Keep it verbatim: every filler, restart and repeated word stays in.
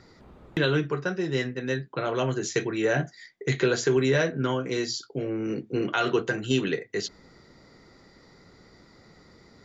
Mira, lo importante de entender cuando hablamos de seguridad es que la seguridad no es un, un algo tangible, es